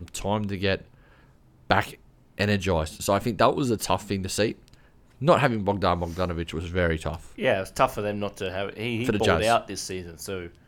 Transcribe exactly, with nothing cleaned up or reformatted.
time to get back energized. So I think that was a tough thing to see. Not having Bogdan Bogdanovic was very tough. Yeah, it's tough for them not to have. He, he balled out this season, so